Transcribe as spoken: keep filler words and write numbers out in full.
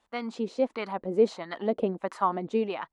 Then she shifted her position, looking for Tom and Julia.